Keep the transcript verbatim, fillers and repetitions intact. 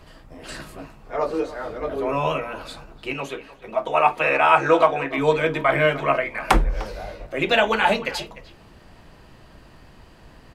Habla tú, habla tú. No, no, no. ¿Quién no sé? Tengo a todas las federadas locas con el bigote este, imagínate tú la reina. Felipe era buena gente, chico.